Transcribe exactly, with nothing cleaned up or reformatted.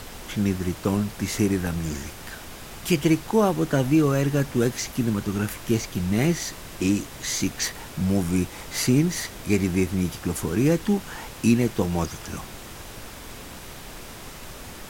συνειδητών της Ήριδα Music. Κεντρικό από τα δύο έργα του έξι κινηματογραφικές σκηνές ή Six Movie Scenes για τη διεθνή κυκλοφορία του είναι το ομότιτλο.